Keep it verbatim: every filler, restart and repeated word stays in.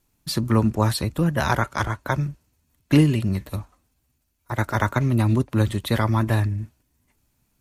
sebelum puasa itu ada arak-arakan keliling gitu. Arak-arakan menyambut bulan suci Ramadan.